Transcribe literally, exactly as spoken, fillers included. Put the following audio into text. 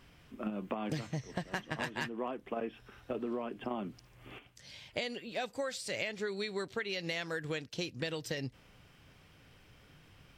uh, biographical sense. I was in the right place at the right time. And, of course, Andrew, we were pretty enamored when Kate Middleton